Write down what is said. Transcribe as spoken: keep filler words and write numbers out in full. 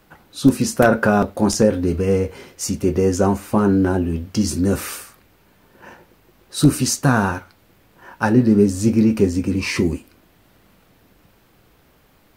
Soufistar ka concert de bɛ cité des enfants na le dix-neuf. Soufistar ale de bɛ zigiri kɛ zigiri show ye.